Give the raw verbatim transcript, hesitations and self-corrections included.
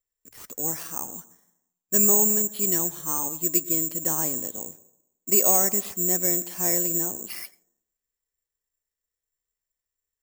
or how. The moment you know how, you begin to die a little. The artist never entirely knows.